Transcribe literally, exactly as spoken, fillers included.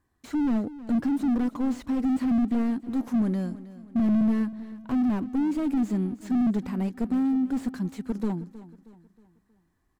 समाव ओंखाम संग्राखौ सिफायगोन सानोब्ला दुखु मोनो, मानोना आंहा बै जायगाजों सोमोन्दो थानाय गोबां गोसोखांथिफोर दं।